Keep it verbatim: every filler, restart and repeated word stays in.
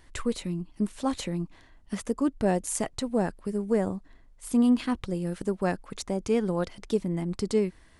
twittering and fluttering as the good birds set to work with a will, singing happily over the work which their dear Lord had given them to do.